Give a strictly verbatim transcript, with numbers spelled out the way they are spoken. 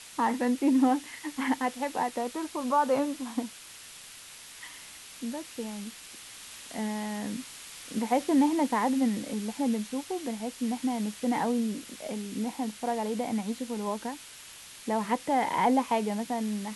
عارفه انت اللي هو هتحب هتعترفوا لبعض امتى؟ بس يعني آه بحس ان احنا ساعات من اللي احنا بنشوفه بنحس ان احنا نفسنا قوي ان احنا نتفرج عليه ده نعيشه في الواقع. لو حتى اقل حاجه مثلا